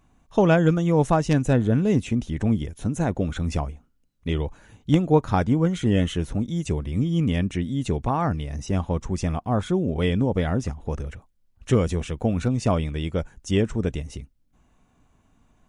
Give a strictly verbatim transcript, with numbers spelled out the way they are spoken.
后来人们又发现在人类群体中也存在共生效应。例如英国卡迪温实验室从一九零一年至一九八二年先后出现了二十五位诺贝尔奖获得者，这就是共生效应的一个杰出的典型。